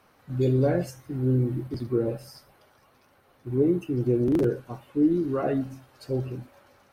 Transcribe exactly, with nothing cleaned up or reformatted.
The last ring is brass, granting the winner a free ride token.